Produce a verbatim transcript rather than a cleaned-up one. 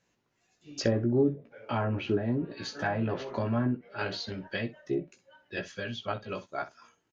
Chetwood's arm's-length style of command also impacted the First Battle of Gotha.